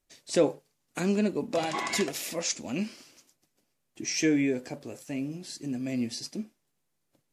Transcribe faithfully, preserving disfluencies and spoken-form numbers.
So, I'm going to go back to the first one to show you a couple of things in the menu system.